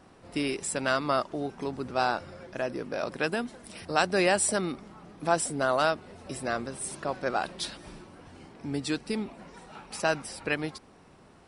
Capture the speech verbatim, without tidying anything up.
Ti sa nama u Klubu dva Radio Beograda. Lado, ja sam vas znala i znam vas kao pevača. Međutim, sad spremajući